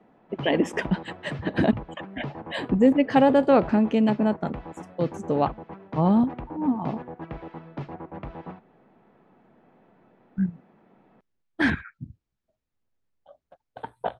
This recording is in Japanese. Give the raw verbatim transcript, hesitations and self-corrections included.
じゃないですか。全然体とは関係なくなったんだ、スポーツとは。ああ。